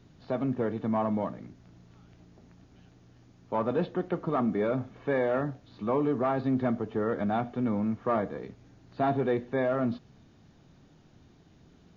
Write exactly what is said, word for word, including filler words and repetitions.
seven thirty tomorrow morning. For the District of Columbia, fair, slowly rising temperature in afternoon Friday. Saturday, fair and